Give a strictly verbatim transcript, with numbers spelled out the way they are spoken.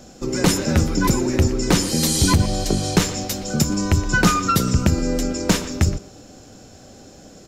The best to ever do it.